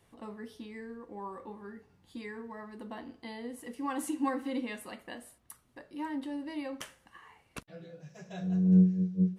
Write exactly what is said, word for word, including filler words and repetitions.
over here or over here, wherever the button is, if you want to see more videos like this. But yeah, enjoy the video. Bye.